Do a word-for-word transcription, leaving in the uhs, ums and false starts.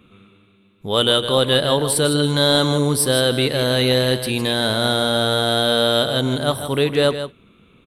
ولقد أرسلنا موسى بآياتنا أن أخرج